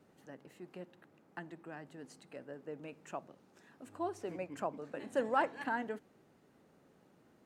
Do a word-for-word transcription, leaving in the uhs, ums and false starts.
that if you get undergraduates together, they make trouble. Of course they make trouble, but it's the right kind of